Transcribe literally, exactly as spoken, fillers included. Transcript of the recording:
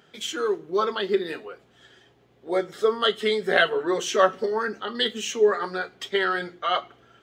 Make sure, what am I hitting it with? With some of my canes that have a real sharp horn, I'm making sure I'm not tearing up